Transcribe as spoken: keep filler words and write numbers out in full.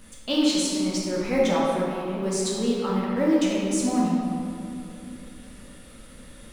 Amish just finished the repair job for a man who was to leave on an early train this morning.